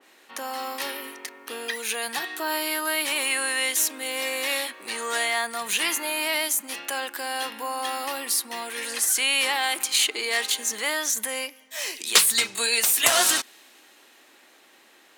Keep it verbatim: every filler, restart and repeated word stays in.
Ты уже напоила ею весь мир, милая, но в жизни есть не только боль. Сможешь засиять еще ярче звезды, если бы слезы